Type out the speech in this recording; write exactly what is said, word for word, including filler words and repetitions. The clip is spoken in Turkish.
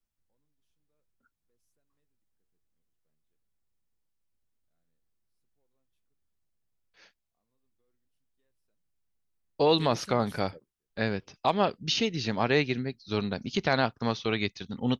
Onun dışında beslenmeye de dikkat etmiyoruz bence. Yani spordan çıkıp anladım Burger King yersen Olmaz dönüşemezsin kanka. tabii. Evet. Ama bir şey diyeceğim. Araya girmek zorundayım. İki tane aklıma soru getirdin. Unut